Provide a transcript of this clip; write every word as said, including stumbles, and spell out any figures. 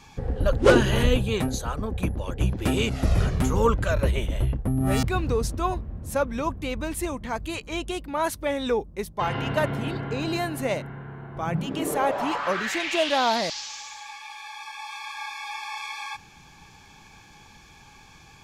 लगता है ये इंसानों की बॉडी पे कंट्रोल कर रहे हैं। वेलकम दोस्तों, सब लोग टेबल से उठा के एक एक मास्क पहन लो। इस पार्टी का थीम एलियंस है। पार्टी के साथ ही ऑडिशन चल रहा है।